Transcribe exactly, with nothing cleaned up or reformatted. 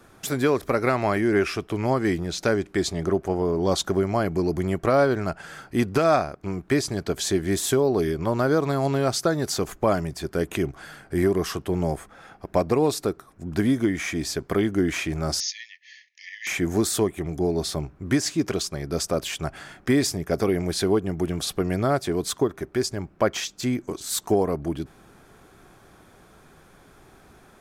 Конечно, делать программу о Юрии Шатунове и не ставить песни группы «Ласковый май» было бы неправильно. И да, песни-то все веселые, но, наверное, он и останется в памяти таким, Юра Шатунов. Подросток, двигающийся, прыгающий на сцене, поющий высоким голосом. Бесхитростные достаточно песни, которые мы сегодня будем вспоминать. И вот сколько песням почти скоро будет